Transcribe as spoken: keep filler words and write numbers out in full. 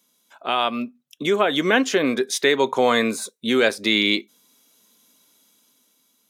Um, Juha, you mentioned stablecoins, U S D.